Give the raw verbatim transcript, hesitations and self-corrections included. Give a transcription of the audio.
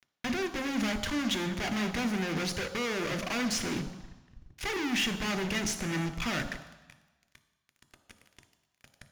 I don't believe I told you that my governor was the Earl of Ardsley. Funny you should bother against them in the park.